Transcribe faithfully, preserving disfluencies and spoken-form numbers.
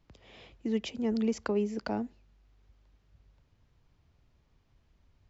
изучение английского языка